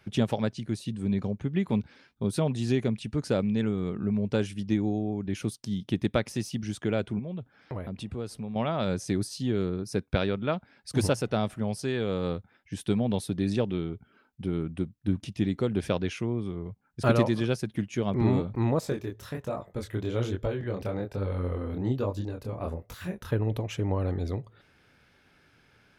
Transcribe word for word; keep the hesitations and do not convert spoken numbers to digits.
l'outil informatique aussi devenait grand public, on, on, on disait un petit peu que ça amenait le, le montage vidéo, des choses qui n'étaient pas accessibles jusque-là à tout le monde. Ouais. Un petit peu à ce moment-là, c'est aussi euh, cette période-là. Est-ce que mmh. ça, ça t'a influencé euh, justement dans ce désir de, de, de, de quitter l'école, de faire des choses euh... Est-ce que tu étais déjà cette culture un peu... M- moi, ça a été très tard, parce que déjà, j'ai pas eu Internet euh, ni d'ordinateur avant très très longtemps chez moi à la maison.